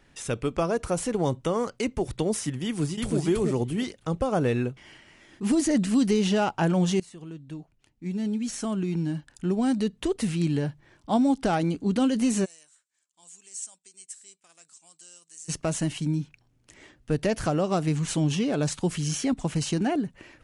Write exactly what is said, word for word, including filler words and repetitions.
Ça peut paraître assez lointain et pourtant, Sylvie, vous y vous trouvez y aujourd'hui un parallèle. Vous êtes-vous déjà allongé sur le dos, une nuit sans lune, loin de toute ville, en montagne ou dans le désert, en vous laissant pénétrer par la grandeur des espaces infinis? Peut-être alors avez-vous songé à l'astrophysicien professionnel